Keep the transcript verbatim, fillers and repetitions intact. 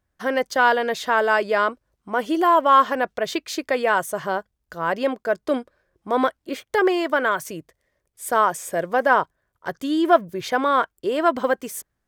वाहनचालनशालायां महिलावाहनप्रशिक्षिकया सह कार्यं कर्तुं मम इष्टमेव नासीत्, सा सर्वदा अतीव विषमा एव भवति स्म।